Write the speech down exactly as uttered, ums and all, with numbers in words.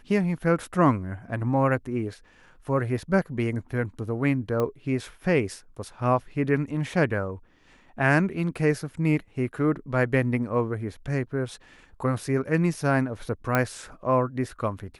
Here he felt stronger and more at ease, for his back being turned to the window, his face was half hidden in shadow, and in case of need he could, by bending over his papers, conceal any sign of surprise or discomfiture.